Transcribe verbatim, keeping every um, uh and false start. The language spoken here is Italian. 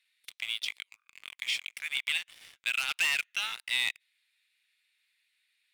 Parigi, che è una location incredibile, verrà aperta e